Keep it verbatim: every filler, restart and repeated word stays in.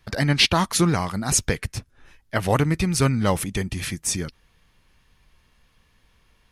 hat einen stark solaren Aspekt. Er wurde mit dem Sonnenlauf identifiziert.